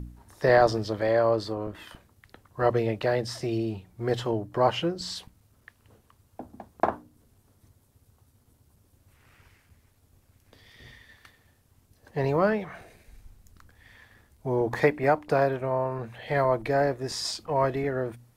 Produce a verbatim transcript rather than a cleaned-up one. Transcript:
thousands of hours of rubbing against the metal brushes. Anyway, we'll keep you updated on how I gave this idea of